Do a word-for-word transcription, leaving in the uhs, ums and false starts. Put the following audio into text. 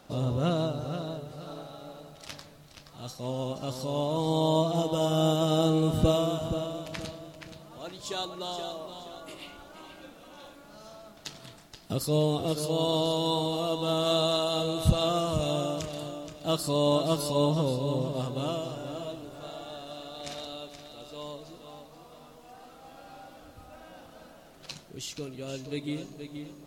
أبا أخا أخا أبا الفا إن شاء الله أخا أخا أبا الفا أخا أخا أبا الفا وش كون قال بقي